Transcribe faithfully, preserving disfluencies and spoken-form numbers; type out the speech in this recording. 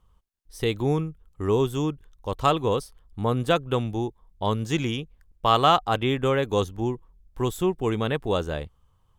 চেগুন, ৰ'জউড, কঠাল গছ, মঞ্জাকদম্বু, অঞ্জিলি, পালা আদিৰ দৰে গছবোৰ প্ৰচুৰ পৰিমাণে পোৱা যায়।